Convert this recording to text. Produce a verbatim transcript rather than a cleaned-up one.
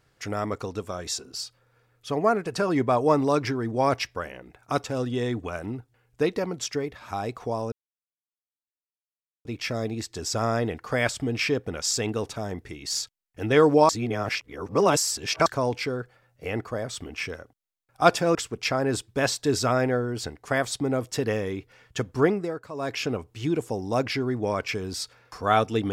astronomical devices. So I wanted to tell you about one luxury watch brand, Atelier Wen. They demonstrate high-quality Chinese design and craftsmanship in a single timepiece, and their watch realizes culture and craftsmanship. Atelier works with China's best designers and craftsmen of today to bring their collection of beautiful luxury watches proudly